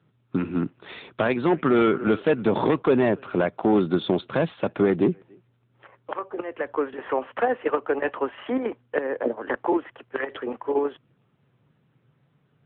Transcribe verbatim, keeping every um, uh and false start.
Mmh. Par exemple, le, le fait de reconnaître la cause de son stress, ça peut aider? Reconnaître la cause de son stress et reconnaître aussi, euh, alors la cause qui peut être une cause